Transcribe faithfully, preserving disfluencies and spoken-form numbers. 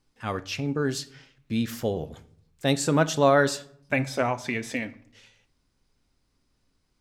our chambers be full. Thanks so much, Lars. Thanks, Al. See you soon.